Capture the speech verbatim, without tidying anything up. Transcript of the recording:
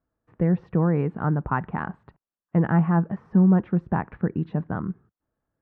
their stories on the podcast, and I have so much respect for each of them.